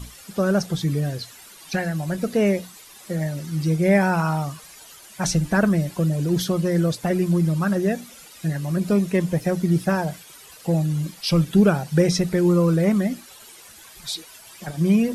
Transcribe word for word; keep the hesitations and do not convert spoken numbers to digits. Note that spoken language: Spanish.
todas las posibilidades. O sea, en el momento que eh, llegué a, a sentarme con el uso de los Tiling Window Manager, en el momento en que empecé a utilizar con soltura B S P W M, pues para mí